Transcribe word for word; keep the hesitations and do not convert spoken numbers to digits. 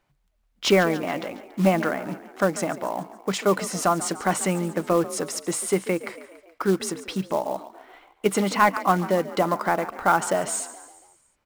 gerrymandering, for example, which focuses on suppressing the votes of specific groups of people. It's an attack on the democratic process